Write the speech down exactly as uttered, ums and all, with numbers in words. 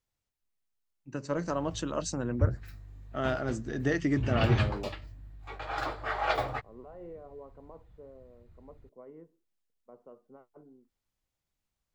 انت اتفرجت على ماتش الارسنال امبارح؟ آه، انا اتضايقت جدا عليها والله. والله هو كان ماتش كان ماتش كويس. بس أرسنال